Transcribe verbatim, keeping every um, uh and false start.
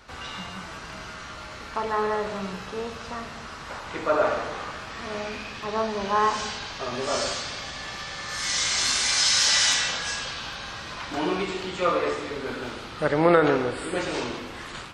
Palabras de mi quecha. ¿Qué palabra? Eh, ¿A dónde vas? ¿A dónde vas? Mono kichu kichu agresif. Ari mona는.